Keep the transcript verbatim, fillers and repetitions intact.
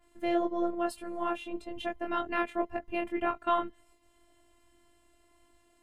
Available in Western Washington. Check them out, natural pet pantry dot com.